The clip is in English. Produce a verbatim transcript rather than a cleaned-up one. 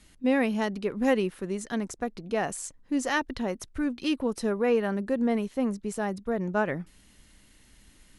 Mary had to get ready for these unexpected guests, whose appetites proved equal to a raid on a good many things besides bread and butter.